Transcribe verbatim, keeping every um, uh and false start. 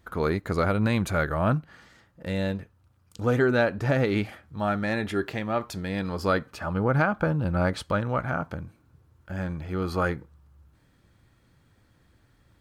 because I had a name tag on. And later that day, my manager came up to me and was like, tell me what happened. And I explained what happened. And he was like,